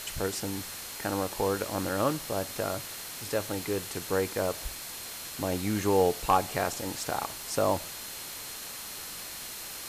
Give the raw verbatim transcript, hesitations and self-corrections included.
each person kind of record on their own, but uh, it's definitely good to break up my usual podcasting style. So